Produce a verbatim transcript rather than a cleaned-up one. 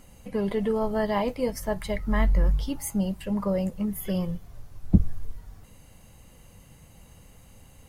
Being able to do a variety of subject matter keeps me from going insane.